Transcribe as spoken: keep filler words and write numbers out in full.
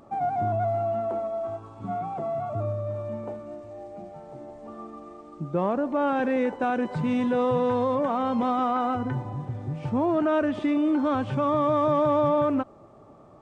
দরবারে তার ছিল আমার সোনার সিংহাসন।